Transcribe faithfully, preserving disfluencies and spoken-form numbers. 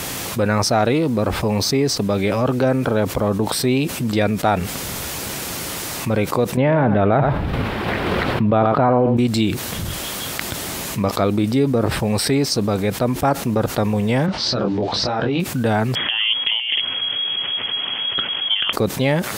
Benang sari berfungsi sebagai organ reproduksi jantan. Berikutnya adalah bakal biji. Bakal biji berfungsi sebagai tempat bertemunya serbuk sari dan berikutnya